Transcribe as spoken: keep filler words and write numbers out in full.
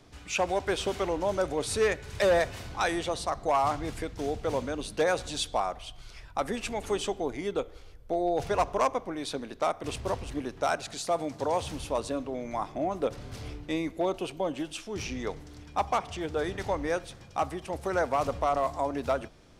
Chamou a pessoa pelo nome, é você? É. Aí já sacou a arma e efetuou pelo menos dez disparos. A vítima foi socorrida por, pela própria polícia militar, pelos próprios militares que estavam próximos fazendo uma ronda enquanto os bandidos fugiam. A partir daí, Nicomedes, a vítima foi levada para a unidade